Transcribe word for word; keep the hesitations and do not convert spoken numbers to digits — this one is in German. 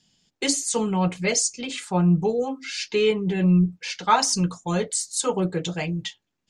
bis zum nordwestlich von Beau stehenden Straßenkreuz zurückgedrängt.